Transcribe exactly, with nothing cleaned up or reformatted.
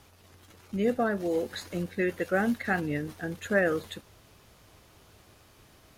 Nearby walks include the Grand Canyon and trails to